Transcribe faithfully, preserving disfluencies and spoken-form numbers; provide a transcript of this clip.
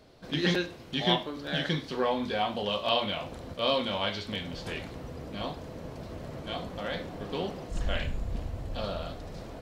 You, you can you can you can throw them down below. Oh no! Oh no! I just made a mistake. No? No? All right. We're cool. All right. Uh.